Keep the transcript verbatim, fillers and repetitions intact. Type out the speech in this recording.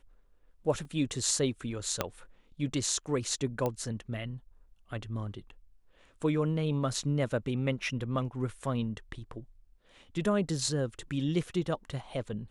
What have you to say for yourself, you disgrace to gods and men?" I demanded. "For your name must never be mentioned among refined people. Did I deserve to be lifted up to heaven